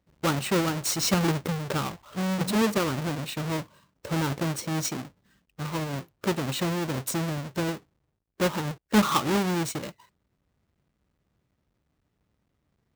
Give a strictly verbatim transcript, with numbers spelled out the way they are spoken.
晚睡晚起效率更高。嗯，我就会在晚上的时候头脑更清醒，然后各种生物的机能都都很更好用一些。